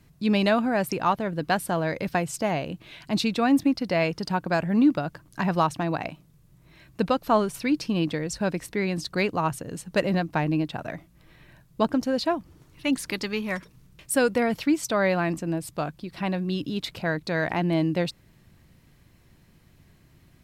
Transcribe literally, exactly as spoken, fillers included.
You may know her as the author of the bestseller If I Stay, and she joins me today to talk about her new book, I Have Lost My Way. The book follows three teenagers who have experienced great losses, but end up finding each other. Welcome to the show. Thanks. Good to be here. So there are three storylines in this book. You kind of meet each character, and then there's